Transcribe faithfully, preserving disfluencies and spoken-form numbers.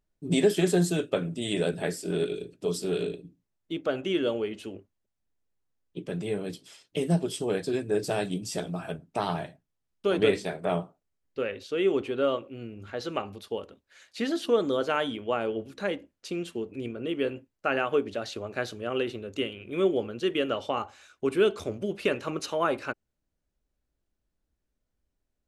你的学生是本地人还是都是以本地人为主。以本地人为主？诶，那不错诶，这个人才影响嘛很大诶，我没有对对想到。对，所以我觉得，嗯，还是蛮不错的。其实除了哪吒以外，我不太清楚你们那边大家会比较喜欢看什么样类型的电影，因为我们这边的话，我觉得恐怖片他们超爱看。